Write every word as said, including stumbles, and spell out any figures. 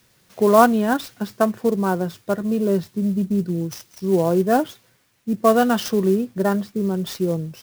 Colònies estan formades per milers d'individus zooides i poden assolir grans dimensions.